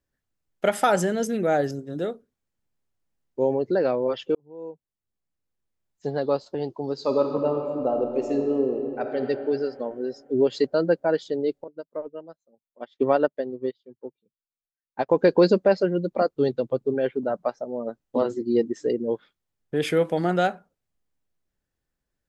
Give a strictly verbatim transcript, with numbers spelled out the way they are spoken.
para fazer nas linguagens, entendeu? Pô, muito legal. Eu acho que eu vou. Esses negócios que a gente conversou agora, eu vou dar uma estudada. Eu preciso aprender coisas novas. Eu gostei tanto da calistenia quanto da programação. Eu acho que vale a pena investir um pouquinho. Aí qualquer coisa eu peço ajuda pra tu, então, pra tu me ajudar a passar uma, umas guias disso aí novo. Fechou, pode mandar.